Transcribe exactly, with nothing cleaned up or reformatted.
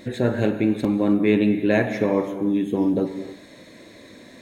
Pets are helping someone wearing black shorts who is on the